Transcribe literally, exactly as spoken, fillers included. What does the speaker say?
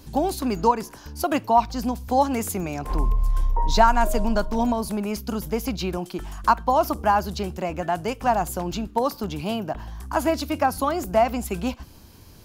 consumidores sobre cortes no fornecimento. Já na segunda turma, os ministros decidiram que, após o prazo de entrega da declaração de imposto de renda, as retificações devem seguir